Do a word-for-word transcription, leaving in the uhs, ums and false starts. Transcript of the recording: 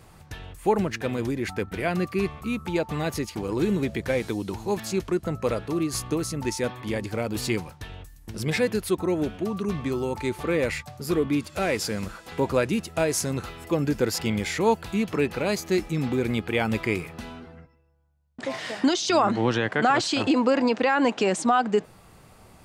Формочками виріжте пряники і п'ятнадцять хвилин випікайте у духовці при температурі сто сімдесят п'ять градусів. Змішайте цукрову пудру, білок і фреш. Зробіть айсинг. Покладіть айсинг в кондитерський мішок і прикрасьте імбирні пряники. Ну що, Боже, яка наші краса. Імбирні пряники, смак дитини.